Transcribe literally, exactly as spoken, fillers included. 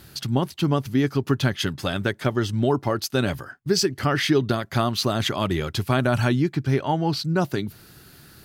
month-to-month vehicle protection plan that covers more parts than ever. Visit carshield dot com slash audio to find out how you could pay almost nothing